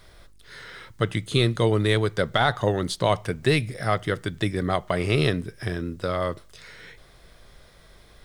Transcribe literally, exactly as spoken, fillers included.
But you can't go in there with the backhoe and start to dig out. You have to dig them out by hand. And uh,